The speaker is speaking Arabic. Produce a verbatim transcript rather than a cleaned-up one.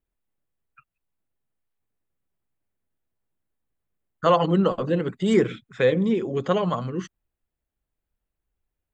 طلعوا منه قبلنا بكتير، فاهمني، وطلعوا ما عملوش.